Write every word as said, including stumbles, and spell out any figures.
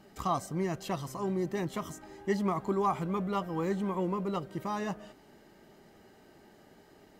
خاص مئة شخص أو مئتين شخص يجمع كل واحد مبلغ ويجمعوا مبلغ كفاية